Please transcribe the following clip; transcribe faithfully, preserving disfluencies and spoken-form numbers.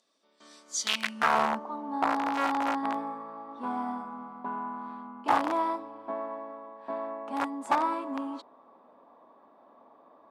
情光蔓延，感染，感在你。